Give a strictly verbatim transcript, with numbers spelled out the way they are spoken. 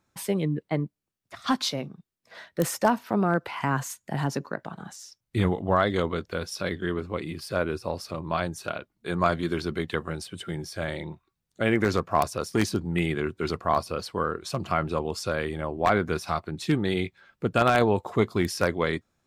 and, and touching the stuff from our past that has a grip on us. You know, where I go with this, I agree with what you said, is also a mindset. In my view, there's a big difference between saying, I think there's a process, at least with me, there, there's a process where sometimes I will say, you know, why did this happen to me? But then I will quickly segue